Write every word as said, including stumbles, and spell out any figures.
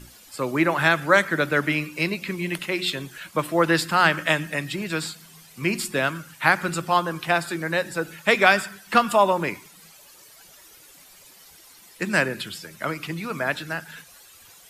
So we don't have record of there being any communication before this time. And, and Jesus meets them, happens upon them casting their net and says, hey guys, come follow me. Isn't that interesting? I mean, can you imagine that?